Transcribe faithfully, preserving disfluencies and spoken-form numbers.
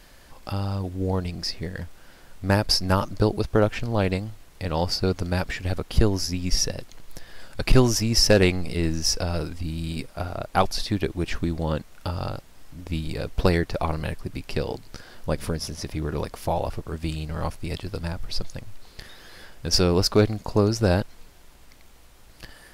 Uh, warnings here. Maps not built with production lighting, and also the map should have a kill Z set. A kill Z setting is uh, the uh, altitude at which we want uh, the uh, player to automatically be killed. Like for instance, if he were to like fall off a ravine or off the edge of the map or something. And so let's go ahead and close that.